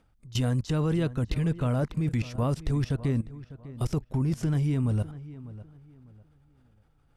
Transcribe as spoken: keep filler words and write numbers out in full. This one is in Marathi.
ज्यांच्यावर या कठीण काळात मी विश्वास ठेवू शकेन असं कुणीच नाहीये मला.